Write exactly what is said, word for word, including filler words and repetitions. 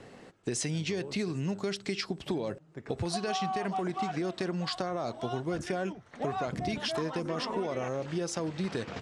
Dhe se një gjë e tillë nuk është keq kuptuar. Opozita është një term politik dhe jo term ushtarak, por kur bëhet fjalë për praktik, Shtetet e Bashkuara, Arabia Saudite